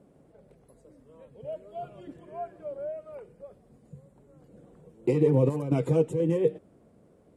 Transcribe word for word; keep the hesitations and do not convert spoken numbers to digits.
Idemo dole na kačenje.